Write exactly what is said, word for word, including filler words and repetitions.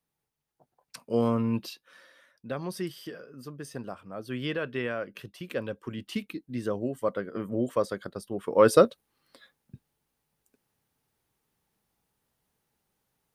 Und da muss ich, äh, so 'n bisschen lachen. Also, jeder, der Kritik an der Politik dieser Hochwatter äh, Hochwasserkatastrophe äußert